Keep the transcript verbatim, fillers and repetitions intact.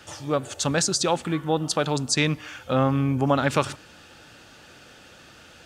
Zur Messe ist die aufgelegt worden zweitausendzehn, ähm, wo man einfach